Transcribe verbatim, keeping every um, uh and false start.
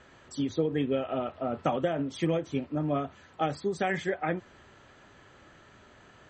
几艘这个呃呃导弹巡逻艇，那么啊苏三十 M